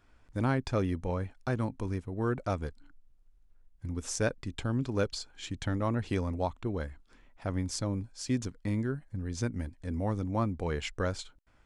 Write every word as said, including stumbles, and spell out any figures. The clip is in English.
Then I tell you, boy, I don't believe a word of it." And with set, determined lips, she turned on her heel and walked away, having sown seeds of anger and resentment in more than one boyish breast.